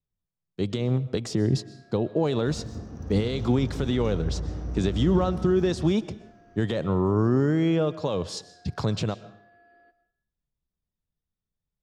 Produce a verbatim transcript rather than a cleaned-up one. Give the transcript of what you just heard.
Big game, big series. Go Oilers. Big week for the Oilers. Because if you run through this week, you're getting real close to clinching up